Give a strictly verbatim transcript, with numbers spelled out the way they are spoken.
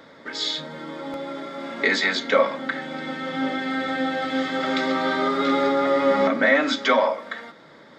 Is his dog. A man's dog